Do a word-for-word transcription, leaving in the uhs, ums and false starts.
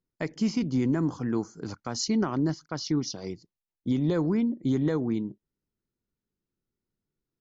Akka i t-id-yenna Mexluf, d Qasi neɣ n At Qasi u Sɛid: Yella win, yella win.